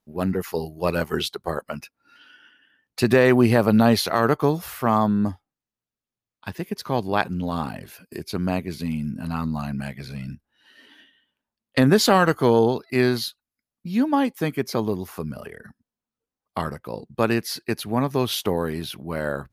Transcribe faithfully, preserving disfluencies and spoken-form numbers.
wonderful whatevers department. Today we have a nice article from, I think it's called Latin Live. It's a magazine, an online magazine. And this article is, you might think it's a little familiar article, but it's it's one of those stories where